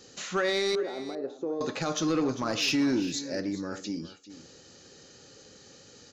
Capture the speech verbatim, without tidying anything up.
afraid I might have soiled the couch a little with my shoes, Eddie Murphy.